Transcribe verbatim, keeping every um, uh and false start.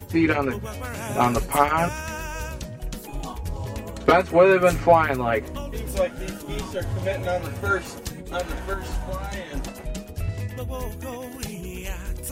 seat on the on the pond. Spence, what have they been flying like? Seems like these geese are committing on the first on the first fly in.